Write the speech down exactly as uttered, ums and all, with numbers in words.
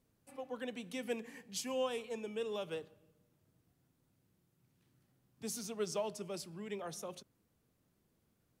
but we're going to be given joy in the middle of it. This is a result of us rooting ourselves to